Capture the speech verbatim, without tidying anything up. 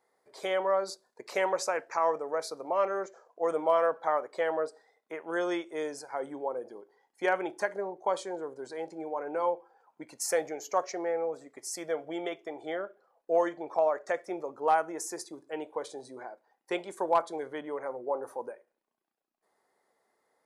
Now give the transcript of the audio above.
cameras, the camera side power the rest of the monitors, or the monitor power the cameras. It really is how you want to do it. If you have any technical questions or if there's anything you want to know, we could send you instruction manuals. You could see them. We make them here. Or you can call our tech team. They'll gladly assist you with any questions you have. Thank you for watching the video and have a wonderful day.